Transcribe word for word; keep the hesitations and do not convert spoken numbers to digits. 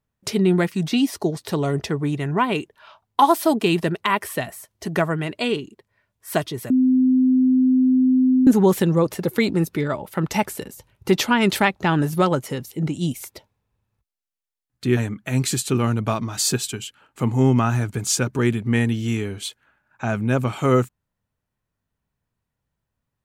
attending refugee schools to learn to read and write also gave them access to government aid, such as a Wilson wrote to the Freedmen's Bureau from Texas to try and track down his relatives in the East. Dear, I am anxious to learn about my sisters, from whom I have been separated many years. I have never heard